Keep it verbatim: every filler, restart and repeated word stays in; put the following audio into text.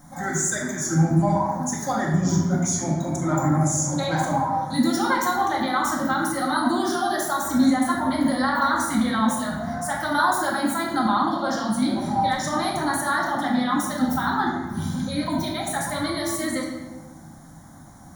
Que c'est que ce mouvement, c'est quoi les deux jours d'action contre la violence? Okay. Les deux jours d'action contre la violence faite aux femmes, c'est vraiment deux jours de sensibilisation pour mettre de l'avant ces violences-là. Ça commence le vingt-cinq novembre, aujourd'hui, et la Journée internationale contre la violence faite aux femmes. Et au Québec, ça se termine le six décembre.